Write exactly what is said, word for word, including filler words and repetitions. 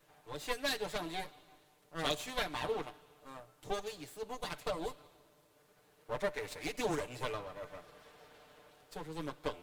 我现在就上街，小区外马路上，嗯，拖个一丝不挂跳舞。我这给谁丢人去了？我这是，就是这么耿